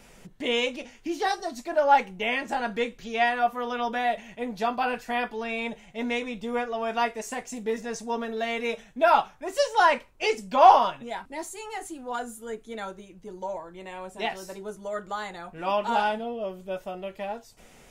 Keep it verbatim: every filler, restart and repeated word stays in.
big. He's not just gonna like dance on a big piano for a little bit and jump on a trampoline and maybe do it with like the sexy businesswoman lady. No, this is like, it's gone. Yeah. Now, seeing as he was like, you know, the, the Lord, you know, essentially, yes. that he was Lord Lion-O. Lord uh, Lion-O of the Thundercats.